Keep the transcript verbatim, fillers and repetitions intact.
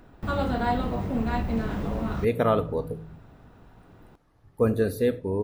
ถ้าเราจะได้เราก็คงได้ไปนานแล้วอะเบกราలు పోతాయి కొంచెం సేపు